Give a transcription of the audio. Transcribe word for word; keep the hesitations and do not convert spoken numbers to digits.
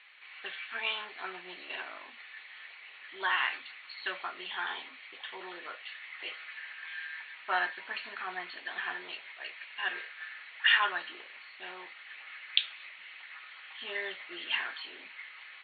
the frames on the video lagged so far behind. It totally looked fake. But the person commented on how to make, like, how to, how do I do this? So here's the how-to.